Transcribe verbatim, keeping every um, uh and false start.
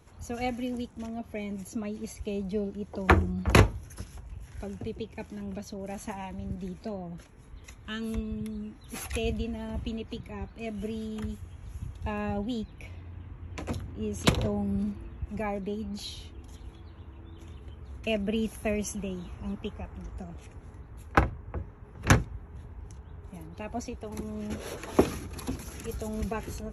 So every week mga friends, may schedule itong pag-pick up ng basura sa amin dito. Ang steady na pinipick up every uh, week is itong garbage. Every Thursday ang pick up dito. Yan. Tapos itong itong box na